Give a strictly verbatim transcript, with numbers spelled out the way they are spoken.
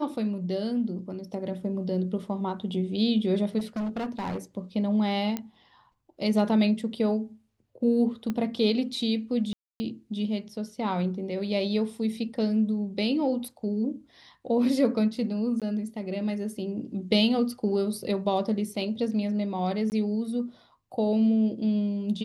foi mudando, quando o Instagram foi mudando para o formato de vídeo, eu já fui ficando para trás, porque não é exatamente o que eu curto para aquele tipo de, de rede social, entendeu? E aí eu fui ficando bem old school. Hoje eu continuo usando o Instagram, mas assim, bem old school. Eu, eu boto ali sempre as minhas memórias e uso como um